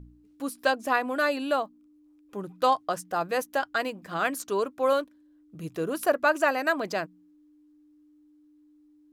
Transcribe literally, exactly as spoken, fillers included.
पुस्तक जाय म्हूण आयिल्लों, पूण तो अस्ताव्यस्त आनी घाण स्टोर पळोवन भितरूच सरपाक जालेंना म्हज्यान.